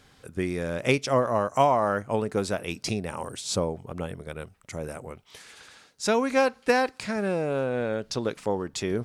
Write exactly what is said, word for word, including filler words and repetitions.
The uh, H R R R only goes out eighteen hours, so I'm not even going to try that one. So we got that kind of to look forward to.